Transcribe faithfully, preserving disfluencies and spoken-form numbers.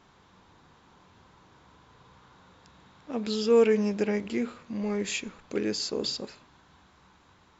обзоры недорогих моющих пылесосов